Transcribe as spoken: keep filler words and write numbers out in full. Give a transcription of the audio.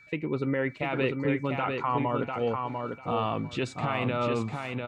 I think it was a Mary Cabot, Cleveland dot com article, um, just kind of, just kind of